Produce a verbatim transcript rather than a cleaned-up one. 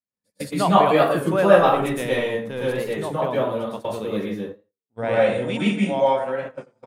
It's, it's not, not beyond, if we play Lappin today and Thursday, it's not beyond the possibility, is it? Right. And we beat Watford